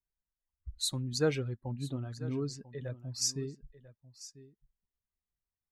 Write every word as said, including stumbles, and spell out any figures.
Son usage est répandu dans la gnose et la pensée